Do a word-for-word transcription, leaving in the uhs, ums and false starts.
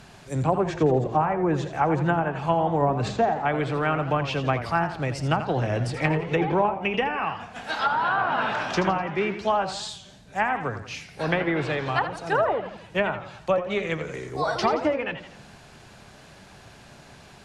In public schools, I was, I was not at home or on the set. I was around a bunch of my classmates, knuckleheads, and it, they brought me down to my B plus average. Or maybe it was A minus. That's good. Yeah, but you, well, try taking it.